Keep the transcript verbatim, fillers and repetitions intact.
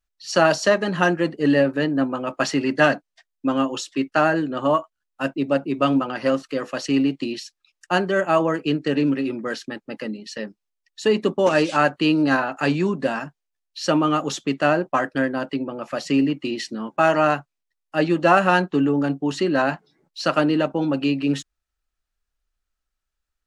sa seven hundred eleven na mga pasilidad, mga ospital, no ho, at iba't ibang mga healthcare facilities under our interim reimbursement mechanism. So ito po ay ating uh, ayuda sa mga ospital, partner nating mga facilities, no, para ayudahan, tulungan po sila sa kanila pong magiging